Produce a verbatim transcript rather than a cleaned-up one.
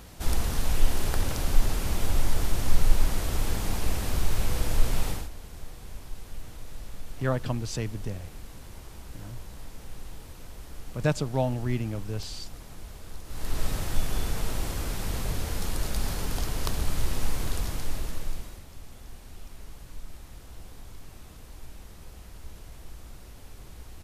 Here I come to save the day. You know? But that's a wrong reading of this.